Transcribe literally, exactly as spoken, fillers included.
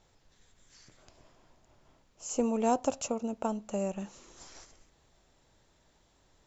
симулятор черной пантеры